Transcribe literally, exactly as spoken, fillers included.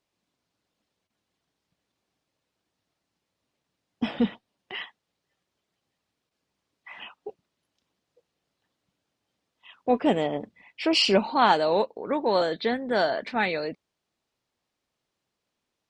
我可能说实话的，我如果真的突然有一